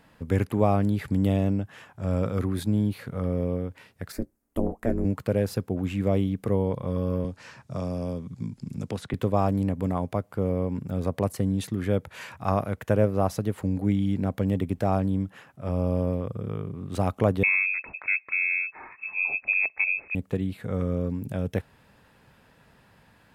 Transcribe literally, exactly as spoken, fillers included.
virtuálních měn, různých jaksi tokenů, které se používají pro uh, uh, poskytování nebo naopak uh, zaplacení služeb a které v zásadě fungují na plně digitálním uh, základě některých uh, tech